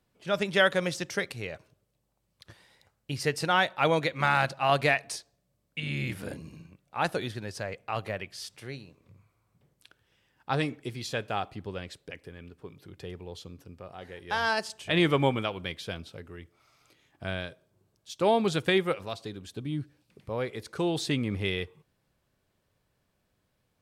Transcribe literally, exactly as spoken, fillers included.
Do you not think Jericho missed a trick here? He said, tonight, I won't get mad, I'll get even. I thought he was going to say, I'll get extreme. I think if he said that, people then expected him to put him through a table or something, but I get you. Ah, that's true. Any other moment, that would make sense, I agree. Uh, Storm was a favourite of last A W S W. Boy, it's cool seeing him here.